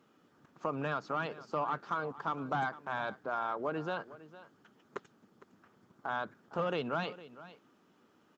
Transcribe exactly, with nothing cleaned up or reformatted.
from Nels, right? So I can come back at, uh, what is that? At thirteen, right?